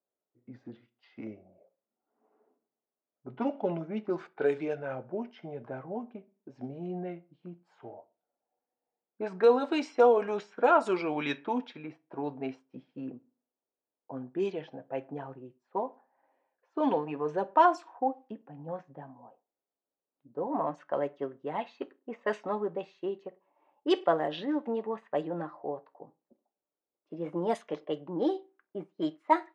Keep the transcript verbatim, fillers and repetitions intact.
изречение. Вдруг он увидел в траве на обочине дороги змеиное яйцо. Из головы Сяо Лю сразу же улетучились трудные стихи. Он бережно поднял яйцо, сунул его за пазуху и понес домой. Дома он сколотил ящик из сосновых дощечек и положил в него свою находку. Через несколько дней из яйца